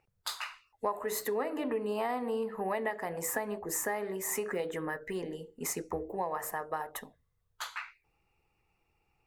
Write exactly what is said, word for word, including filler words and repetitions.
Wakristo wengi duniani huenda kanisani kusali siku ya Jumapili isipokuwa wa Sabato.